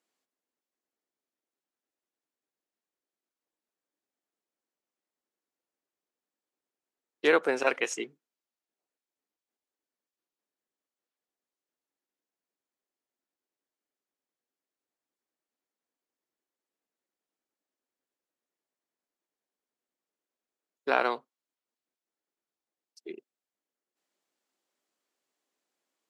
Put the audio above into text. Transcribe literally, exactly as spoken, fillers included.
Quiero pensar que sí. Claro. Sí.